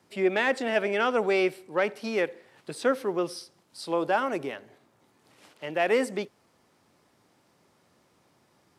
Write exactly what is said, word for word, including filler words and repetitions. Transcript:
If you imagine having another wave right here, the surfer will s slow down again. And that is because